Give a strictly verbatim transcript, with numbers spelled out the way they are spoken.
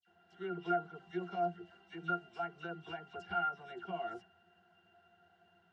Spirit of black, because steel cars, there's nothing like letting black for tires on their cars.